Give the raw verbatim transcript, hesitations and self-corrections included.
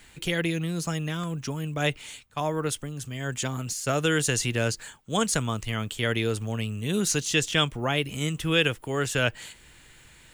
K R D O Newsline now joined by Colorado Springs Mayor John Suthers, as he does once a month here on K R D O's Morning News. Let's just jump right into it. Of course, uh,